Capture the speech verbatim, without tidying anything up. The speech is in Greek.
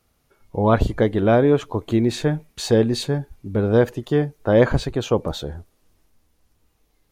Ο αρχικαγκελάριος κοκκίνισε, ψέλισε, μπερδεύτηκε, τα έχασε και σώπασε